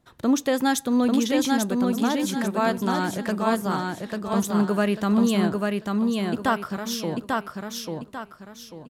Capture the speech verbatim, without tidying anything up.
Потому что я знаю, что многие Потому женщины что об этом знают, закрывают на это глаза. Это глаза. Потому что она говорит о мне, говорит о мне, и так хорошо, и так хорошо, и так хорошо.